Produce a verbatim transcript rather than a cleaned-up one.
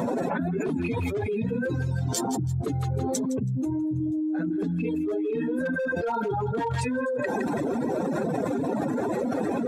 I'm looking for you. I'm looking for you. Don't know where to go.